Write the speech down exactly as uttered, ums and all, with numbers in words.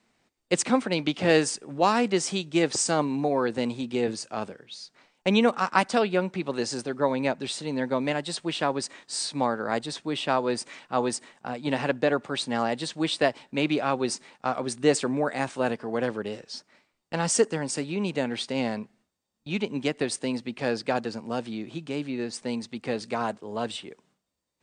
It's comforting because why does he give some more than he gives others? And, you know, I, I tell young people this as they're growing up. They're sitting there going, man, I just wish I was smarter. I just wish I was, I was, uh, you know, had a better personality. I just wish that maybe I was, uh, I was this or more athletic or whatever it is. And I sit there and say, you need to understand, you didn't get those things because God doesn't love you. He gave you those things because God loves you.